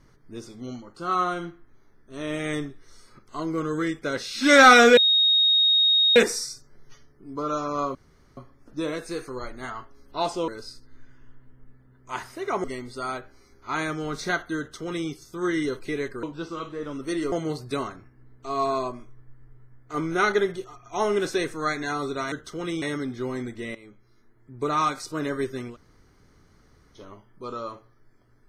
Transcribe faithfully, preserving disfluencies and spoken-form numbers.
This is one more time, and I'm gonna read the shit out of this. But uh, yeah, that's it for right now. Also, I think I'm on the game side. I am on chapter twenty-three of Kid Icarus. Just an update on the video. Almost done. Um, I'm not gonna. Get, all I'm gonna say for right now is that I twenty am enjoying the game, but I'll explain everything later. But uh.